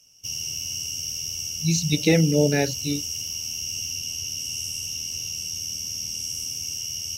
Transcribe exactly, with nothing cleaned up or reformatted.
This became known as the